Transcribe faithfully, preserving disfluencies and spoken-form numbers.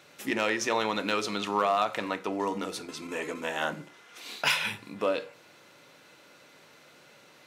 you know, he's the only one that knows him as Rock, and like the world knows him as Mega Man. But